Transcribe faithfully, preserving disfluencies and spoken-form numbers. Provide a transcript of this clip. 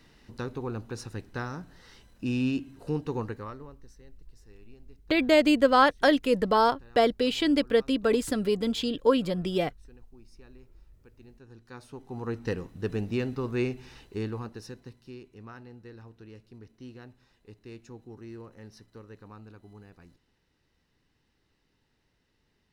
contacto con la empresa afectada y junto con recabar los antecedentes que se deberían de ढिड्डै दी दवार हल्के दबाऽ palpation दे प्रति बड़ी संवेदनशील होई जंदी ऐ। del caso, como reitero, dependiendo de eh, los antecedentes que emanen de las autoridades que investigan este hecho ocurrido en el sector de Camán de la comuna de Payá.